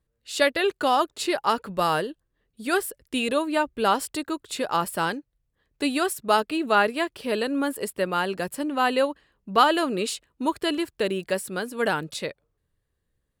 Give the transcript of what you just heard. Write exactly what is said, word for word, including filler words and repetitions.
Shuttle کاک چھِ اکھ بال یۄس تیٖرو یا پلاسٹکُک چھِ آسان تہٕ یۄس باقی واریاہ کھیلن منٛز استعمال گژھَن والٮ۪و بالَو نِش مختلف طریقَس منٛز وُڑان چھِ۔۔